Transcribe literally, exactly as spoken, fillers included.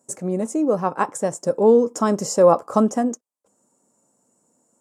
community will have access to all Time to Show Up content